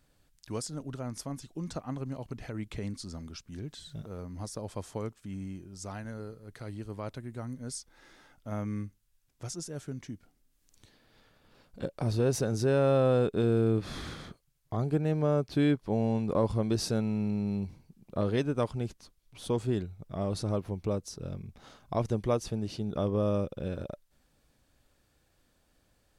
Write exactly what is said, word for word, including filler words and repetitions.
Du hast in der U dreiundzwanzig unter anderem ja auch mit Harry Kane zusammengespielt. Ja. Ähm, hast du auch verfolgt, wie seine Karriere weitergegangen ist. Ähm, was ist er für ein Typ? Also er ist ein sehr äh, angenehmer Typ und auch ein bisschen, er redet auch nicht so viel außerhalb vom Platz. Ähm, auf dem Platz finde ich ihn aber äh,